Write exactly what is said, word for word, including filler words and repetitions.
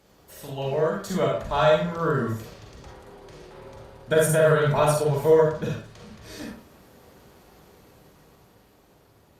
Floor to a pine roof. That's never been possible before.